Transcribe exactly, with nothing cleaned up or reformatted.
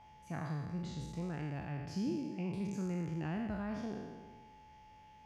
Ist ja auch ein politisches Thema in der I T, eigentlich zunehmend in allen Bereichen.